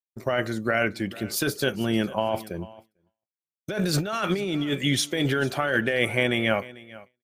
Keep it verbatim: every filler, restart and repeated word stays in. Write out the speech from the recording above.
practice gratitude consistently and often. That does not mean you, you spend your entire day handing out